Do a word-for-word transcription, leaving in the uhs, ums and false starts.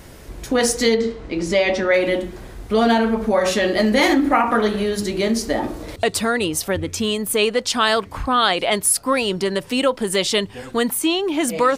twisted, exaggerated, blown out of proportion, and then improperly used against them. Attorneys for the teen say the child cried and screamed in the fetal position when seeing his birth